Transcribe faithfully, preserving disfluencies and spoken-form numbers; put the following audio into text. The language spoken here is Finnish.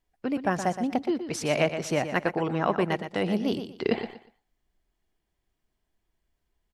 ylipäänsä, että minkä tyyppisiä eettisiä näkökulmia opinnäytetöihin liittyy?